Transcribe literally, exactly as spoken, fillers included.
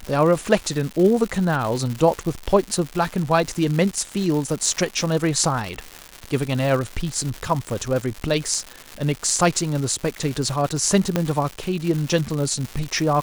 They are reflected in all the canals and dot with points of black and white the immense fields that stretch on every side, giving an air of peace and comfort to every place, and exciting in the spectator's heart a sentiment of Arcadian gentleness and patriarchal